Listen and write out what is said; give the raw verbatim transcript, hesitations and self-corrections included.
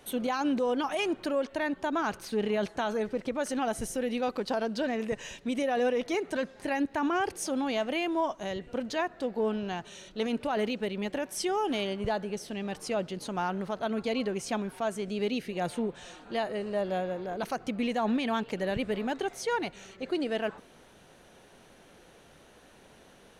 Studiando, no, entro il trenta marzo in realtà, perché poi se no l'assessore Di Cocco c'ha ragione, mi tira le orecchie. Entro il trenta marzo noi avremo eh, il progetto con l'eventuale riperimetrazione. I dati che sono emersi oggi insomma hanno, fatto, hanno chiarito che siamo in fase di verifica su la, la, la, la, la fattibilità o meno anche della riperimetrazione, e quindi verrà